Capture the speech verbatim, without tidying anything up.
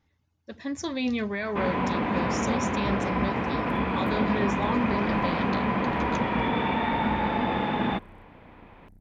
The Pennsylvania Railroad depot still stands in Milton, although it has long been abandoned.